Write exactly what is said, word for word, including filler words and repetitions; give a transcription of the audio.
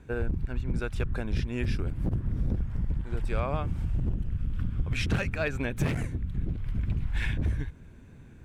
Äh, habe ich ihm gesagt, ich habe keine Schneeschuhe. Er hat gesagt, ja, aber ich Steigeisen hätte.